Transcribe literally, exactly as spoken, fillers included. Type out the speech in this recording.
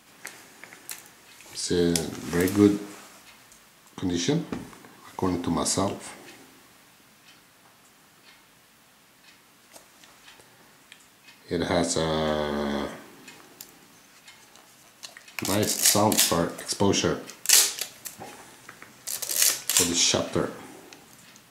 It's a very good condition according to myself. It has a nice sound for exposure for the shutter.